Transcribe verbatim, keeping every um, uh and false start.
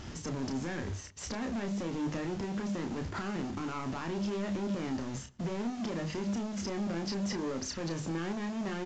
Civil desserts. Start by saving thirty-three percent with Prime on our body care and candles. Then get a fifteen stem bunch of tulips for just nine ninety-nine.